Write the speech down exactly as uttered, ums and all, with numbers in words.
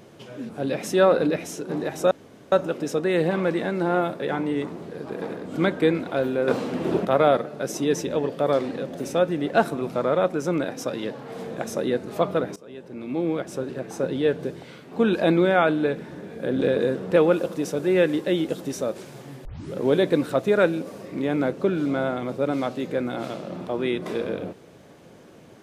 الإحصاء الإحصاءات الاقتصادية هامة لأنها يعني تمكن القرار السياسي أو القرار الاقتصادي لأخذ القرارات. لازمنا إحصائيات، إحصائيات الفقر، إحصائيات النمو، إحصائيات كل أنواع التوال الاقتصادية لأي اقتصاد، ولكن خطيرة لأن كل ما مثلا نعطيك أنا قضية